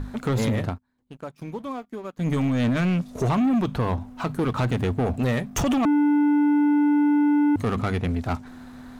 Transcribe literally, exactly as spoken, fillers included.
그렇습니다. 예. 그러니까 중고등학교 같은 경우에는 고학년부터 학교를 가게 되고 네. 초등학교를 가게 됩니다.